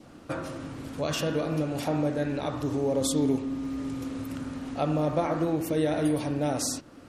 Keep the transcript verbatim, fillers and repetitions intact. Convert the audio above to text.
وأشهد أن محمدا عبده ورسوله أما بعد فيا أيها الناس